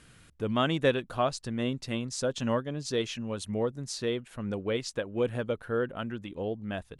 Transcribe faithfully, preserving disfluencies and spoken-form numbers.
The money that it cost to maintain such an organization was more than saved from the waste that would have occurred under the old method.